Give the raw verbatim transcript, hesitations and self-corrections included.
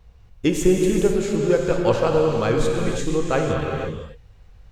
এই সেঞ্চুরিটা তো শুধু একটা অসাধারণ মাইলস্টোনই ছিল তাই নয়,